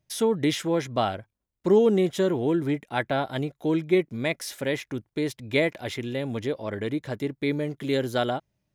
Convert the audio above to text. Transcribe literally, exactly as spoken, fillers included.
एक्सो dishwash bar, pro nature whole wheat आटा आनी Colgate max fresh toothpaste get आशिल्ले म्हजे ऑर्डरी खातीर पेमेंट क्लियर जाला ?